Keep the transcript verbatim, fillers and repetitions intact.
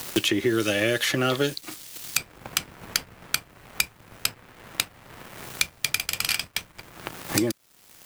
But you hear the action of it. Again,